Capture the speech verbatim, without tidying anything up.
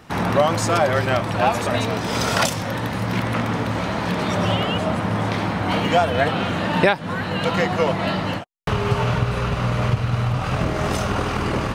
Wrong side, or no? That's fine. You got it, right? Yeah. Okay, cool.